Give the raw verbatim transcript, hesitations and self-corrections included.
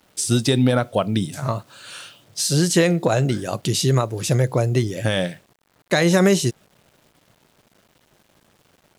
时间要怎么管理啊？哦、时间管理哦，其实嘛无什么管理诶，该什么是